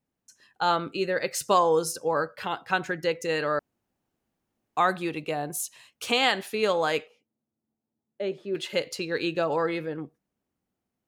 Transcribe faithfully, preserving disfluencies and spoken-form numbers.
um, either exposed or co- contradicted or argued against can feel like a huge hit to your ego or even